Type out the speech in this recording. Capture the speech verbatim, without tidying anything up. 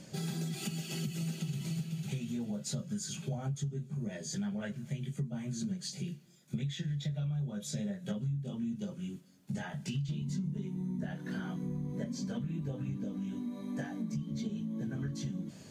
Hey, yo, what's up? This is Juan Two Big Perez, and I would like to thank you for buying this mixtape. Make sure to check out my website at w w w dot d j two big dot com. That's w w w dot d j, the number two,